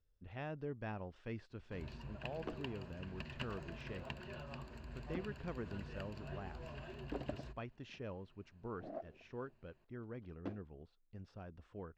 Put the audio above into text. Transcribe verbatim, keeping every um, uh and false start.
had their battle face to face, and all three of them were terribly shaken. But they recovered themselves at last, despite the shells which burst at short but irregular intervals inside the fort.